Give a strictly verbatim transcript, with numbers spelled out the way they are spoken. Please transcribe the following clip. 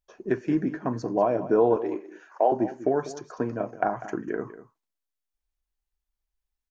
If he becomes a liability, I'll be forced to clean up after you.